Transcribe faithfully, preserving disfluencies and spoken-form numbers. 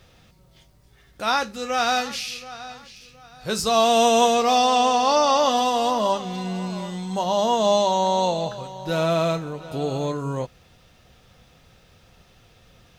قدرش هزاران ماه در قرآن